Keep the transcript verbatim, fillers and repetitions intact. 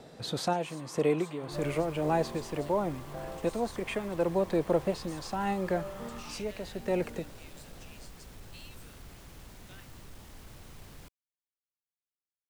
Su sąžinės, religijos ir žodžio laisvės ribojimu Lietuvos krikščionių darbuotojų profesinė sąjunga siekia sutelkti